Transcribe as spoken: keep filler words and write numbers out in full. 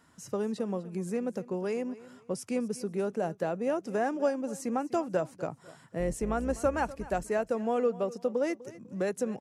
ספרים שמרגיזים את הקוראים עוסקים בסוגיות להט"ביות, והם רואים בזה סימן טוב דווקא. סימן משמח, כי תעשיית המו"לות בארצות הברית בעצם